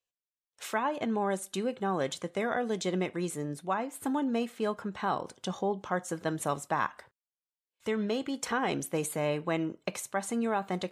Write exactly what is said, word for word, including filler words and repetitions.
Fry and Morris do acknowledge that there are legitimate reasons why someone may feel compelled to hold parts of themselves back. There may be times, they say, when expressing your authentic